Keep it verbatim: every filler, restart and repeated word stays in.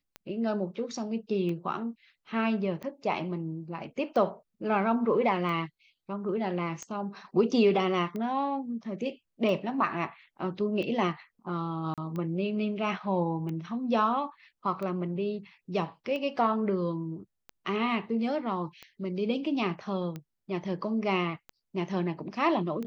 nghỉ ngơi một chút xong cái chiều khoảng hai giờ thức dậy mình lại tiếp tục là rong ruổi Đà Lạt. Rong ruổi Đà Lạt xong buổi chiều Đà Lạt nó thời tiết đẹp lắm bạn ạ. Ờ, tôi nghĩ là ờ, mình nên nên ra hồ mình hóng gió, hoặc là mình đi dọc cái cái con đường. À tôi nhớ rồi, mình đi đến cái nhà thờ, nhà thờ con gà. Nhà thờ này cũng khá là nổi